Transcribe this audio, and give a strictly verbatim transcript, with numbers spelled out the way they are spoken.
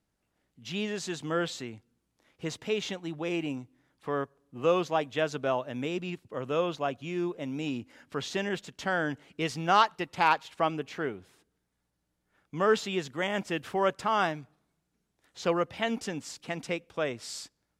Jesus' mercy, his patiently waiting for those like Jezebel and maybe for those like you and me, for sinners to turn, is not detached from the truth. Mercy is granted for a time so repentance can take place.